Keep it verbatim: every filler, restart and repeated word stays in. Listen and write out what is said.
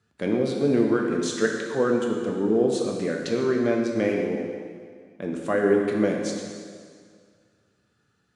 Finn was maneuvered in strict accordance with the rules of the artilleryman's manual, and the firing commenced.